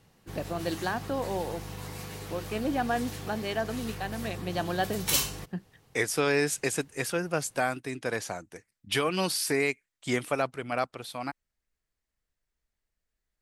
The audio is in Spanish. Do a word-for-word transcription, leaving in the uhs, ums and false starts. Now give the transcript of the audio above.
Perdón, del plato o, o por qué le llaman bandera dominicana me, me llamó la atención. Eso es, ese- eso es bastante interesante. Yo no sé quién fue la primera persona